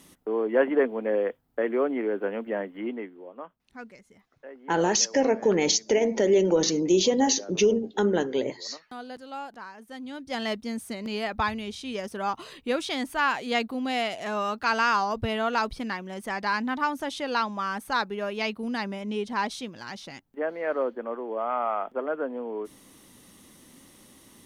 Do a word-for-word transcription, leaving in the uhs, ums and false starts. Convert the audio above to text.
Alaska reconeix trenta llengües indígenes junt amb l'anglès.